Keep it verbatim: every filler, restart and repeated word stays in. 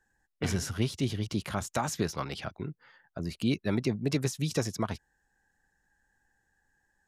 Es ist richtig, richtig krass, dass wir es noch nicht hatten. Also ich gehe, damit ihr, damit ihr wisst, wie ich das jetzt mache. Ich